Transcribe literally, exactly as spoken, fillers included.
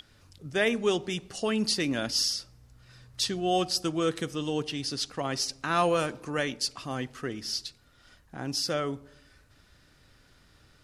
They will be pointing us towards the work of the Lord Jesus Christ, our great high priest. And so